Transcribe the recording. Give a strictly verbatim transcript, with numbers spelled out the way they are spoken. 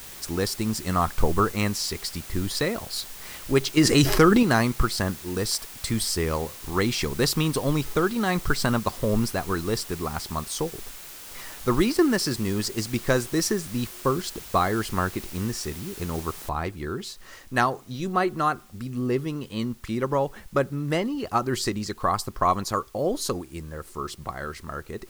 listings in October and sixty-two sales, which is a thirty-nine percent list to sale ratio. This means only thirty-nine percent of the homes that were listed last month sold. The reason this is news is because this is the first buyer's market in the city in over five years. Now, you might not be living in Peterborough, but many other cities across the province are also in their first buyer's market.